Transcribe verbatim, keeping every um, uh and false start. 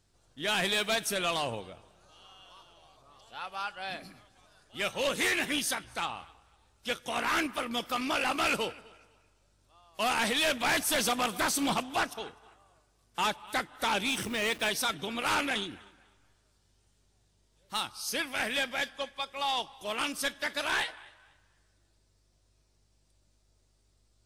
या अहले बैत से लड़ा होगा। क्या बात है। यह हो ही नहीं सकता कि कुरान पर मुकम्मल अमल हो और अहले बैत से जबरदस्त मोहब्बत हो। आज तक तारीख में एक ऐसा गुमराह नहीं। हाँ, सिर्फ अहले बैत को पकड़ाओ, कुरान से टकराए